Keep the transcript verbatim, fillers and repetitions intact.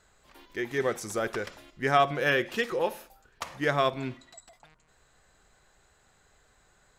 Geh, geh mal zur Seite. Wir haben äh, Kickoff. Wir haben